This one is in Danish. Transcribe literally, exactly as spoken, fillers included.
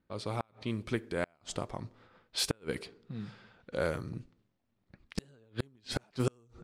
og så har din pligt, det er at stoppe ham stadigvæk. Mm. Øhm, det havde jeg rimelig svært ved